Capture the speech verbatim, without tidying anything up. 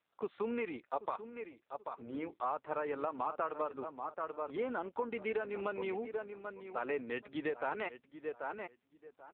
ಸುಮ್ನಿರಿ ಅಪ್ಪ, ಸುಮ್ನಿರಿ ಅಪ್ಪ. ನೀವು ಆ ತರ ಎಲ್ಲ ಮಾತಾಡಬಾರ್ದು ಮಾತಾಡಬಾರ್ದು ಏನ್ ಅನ್ಕೊಂಡಿದ್ದೀರಾ? ನಿಮ್ಮನ್ನ ನೀವು ನಿಮ್ಮನ್ನ ನೀವು ತಲೆ ನೆಟ್ಗಿದೆ ತಾನೆ ನೆಟ್ಗಿದೆ ತಾನೆ